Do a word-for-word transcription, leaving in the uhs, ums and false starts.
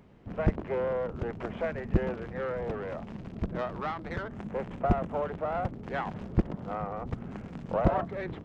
think uh, the percentage is in your area? Uh, around here? fifty-five forty-five? Yeah. Uh-huh. Well, it's